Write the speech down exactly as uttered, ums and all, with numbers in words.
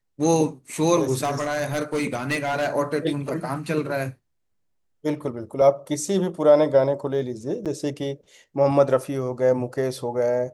वो शोर यस घुसा यस। पड़ा है, हर कोई गाने गा रहा है, ऑटो ट्यून का बिल्कुल काम चल रहा है। बिल्कुल बिल्कुल। आप किसी भी पुराने गाने को ले लीजिए, जैसे कि मोहम्मद रफ़ी हो गए, मुकेश हो गए,